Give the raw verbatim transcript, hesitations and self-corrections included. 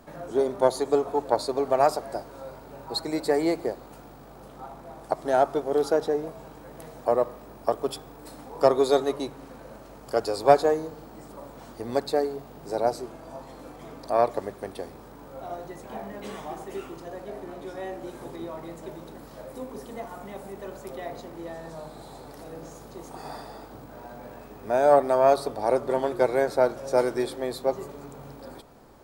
जो इम्पॉसिबल को पॉसिबल बना सकता है, उसके लिए चाहिए क्या? अपने आप पे भरोसा चाहिए और अप, और कुछ कर गुजरने की का जज्बा चाहिए, हिम्मत चाहिए ज़रा सी, और कमिटमेंट चाहिए। जैसे कि हमने अभी नवाज से भी पूछा था कि फिल्म जो है लीक हो गई ऑडियंस के बीच में, तो उसके लिए आपने अपनी तरफ से क्या एक्शन लिया है इस चीज़ के? मैं और नवाज तो भारत भ्रमण कर रहे हैं सारे सारे देश में इस वक्त।